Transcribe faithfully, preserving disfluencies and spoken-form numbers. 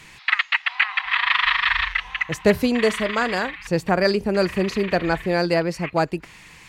Este fin de semana se está realizando el Censo Internacional de Aves Acuáticas